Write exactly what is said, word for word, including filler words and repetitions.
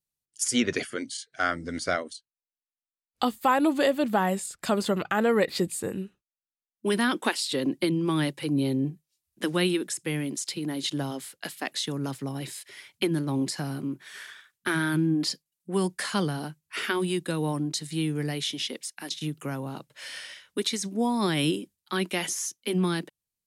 see the difference um, themselves. Our final bit of advice comes from Anna Richardson. Without question, in my opinion, the way you experience teenage love affects your love life in the long term and will colour how you go on to view relationships as you grow up, which is why, I guess, in my opinion,